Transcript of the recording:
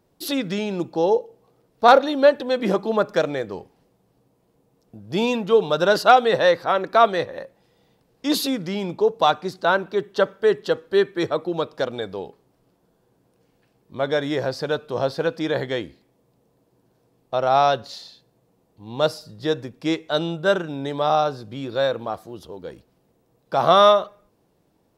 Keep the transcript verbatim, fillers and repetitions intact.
इसी दीन को पार्लियामेंट में भी हुकूमत करने दो। दीन जो मदरसा में है, खानका में है, इसी दीन को पाकिस्तान के चप्पे चप्पे पे हुकूमत करने दो। मगर ये हसरत तो हसरत ही रह गई। और आज मस्जिद के अंदर नमाज भी गैर महफूज हो गई। कहाँ